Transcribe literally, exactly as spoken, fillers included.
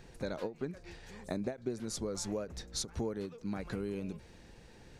that I opened, and that business was what supported my career in the